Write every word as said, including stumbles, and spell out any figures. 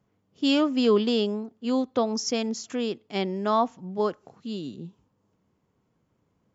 Hillview Link Eu Tong Sen Street and North Boat Quay